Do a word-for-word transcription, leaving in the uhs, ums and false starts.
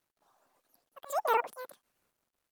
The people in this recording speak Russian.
Покажи дорогу в театр.